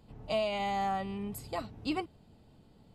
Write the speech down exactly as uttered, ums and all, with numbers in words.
And yeah, even